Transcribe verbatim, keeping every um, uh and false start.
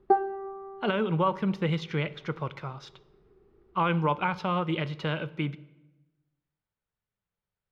Hello and welcome to the History Extra podcast. I'm Rob Attar, the editor of B B